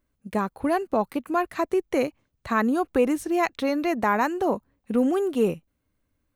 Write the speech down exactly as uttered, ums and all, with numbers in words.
ᱜᱟᱹᱠᱷᱩᱲᱟᱱ ᱯᱚᱠᱮᱴᱢᱟᱨ ᱠᱷᱟᱹᱛᱤᱨ ᱛᱮ ᱛᱷᱟᱹᱱᱤᱭᱚ ᱯᱮᱨᱤᱥ ᱨᱮᱭᱟᱜ ᱴᱨᱮᱱ ᱨᱮ ᱫᱟᱬᱟᱱ ᱫᱚ ᱨᱩᱢᱩᱧ ᱜᱮ ᱾